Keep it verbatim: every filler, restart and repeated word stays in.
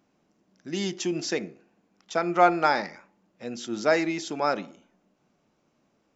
Lee Choon Seng Chandran Nair and Suzairhe Sumari